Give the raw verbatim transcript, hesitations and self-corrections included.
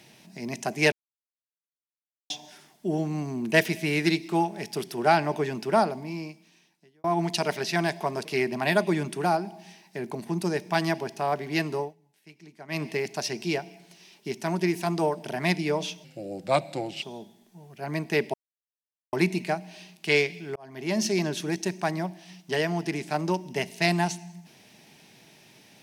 en esta tierra un déficit hídrico estructural, no coyuntural. A mí, yo hago muchas reflexiones cuando es que de manera coyuntural el conjunto de España pues estaba viviendo cíclicamente esta sequía y están utilizando remedios o datos o, o realmente políticas que los almerienses y en el sureste español ya llevamos utilizando decenas